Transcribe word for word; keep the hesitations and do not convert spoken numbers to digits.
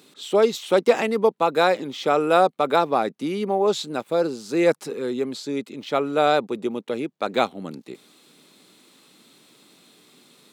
سۄے سۄ تہِ اَنہٕ بہٕ پگاہ اِنشاء اللہ پگاہ واتہِ یِمو ٲس نفر زٕ ہٮ۪تھ ییٚمہِ سۭتۍ اِنشاء اللہ بہٕ دِمہٕ تۄہہِ پگاہ ہُمن تہِ